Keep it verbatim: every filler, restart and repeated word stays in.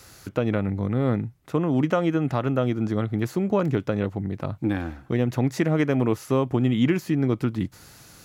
결단이라는 거는 저는 우리 당이든 다른 당이든지 간에 굉장히 숭고한 결단이라고 봅니다. 네. 왜냐하면 정치를 하게 됨으로써 본인이 잃을 수 있는 것들도 있고